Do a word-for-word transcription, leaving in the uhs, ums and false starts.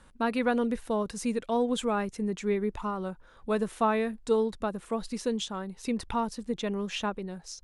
Maggie ran on before to see that all was right in the dreary parlour, where the fire, dulled by the frosty sunshine, seemed part of the general shabbiness.